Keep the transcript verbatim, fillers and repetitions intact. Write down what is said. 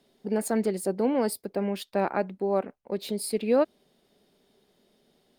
На самом деле задумалась, потому что отбор очень серьё